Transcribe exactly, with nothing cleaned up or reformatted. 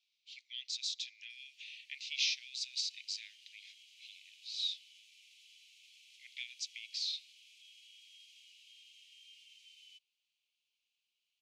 He wants us to know, and he shows us exactly who he is. When God speaks,